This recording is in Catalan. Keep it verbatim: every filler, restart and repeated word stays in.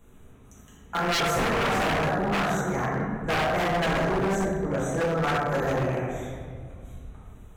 En el seu centre comercial depèn de la lliure circulació de mercaderies.